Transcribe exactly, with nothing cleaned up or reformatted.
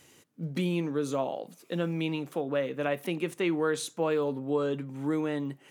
being resolved in a meaningful way that I think if they were spoiled would ruin